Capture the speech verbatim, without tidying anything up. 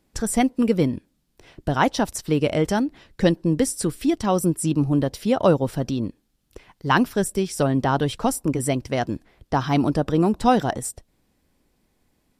Interessenten gewinnen. Bereitschaftspflegeeltern könnten bis zu viertausendsiebenhundertvier Euro verdienen. Langfristig sollen dadurch Kosten gesenkt werden, da Heimunterbringung teurer ist.